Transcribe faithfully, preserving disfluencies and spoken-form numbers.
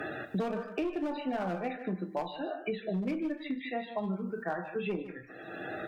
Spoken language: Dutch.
Door het internationale recht toe te passen is onmiddellijk succes van de routekaart verzekerd.